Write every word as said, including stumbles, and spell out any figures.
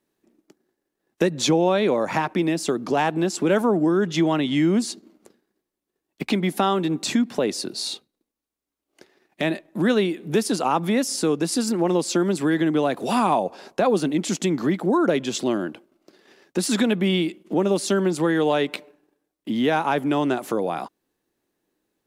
That joy or happiness or gladness, whatever words you want to use, it can be found in two places. And really, this is obvious, so this isn't one of those sermons where you're going to be like, wow, that was an interesting Greek word I just learned. This is going to be one of those sermons where you're like, yeah, I've known that for a while.